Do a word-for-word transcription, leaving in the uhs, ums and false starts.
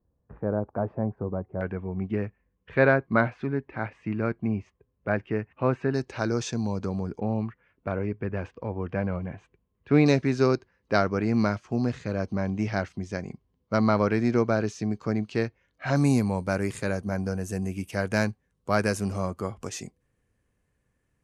خرد قشنگ صحبت کرده و میگه خرد محصول تحصیلات نیست، بلکه حاصل تلاش مادام العمر برای به دست آوردن آن است. تو این اپیزود درباره مفهوم خردمندی حرف میزنیم و مواردی رو بررسی میکنیم که همه ما برای خردمندانه زندگی کردن باید از اونها آگاه باشیم.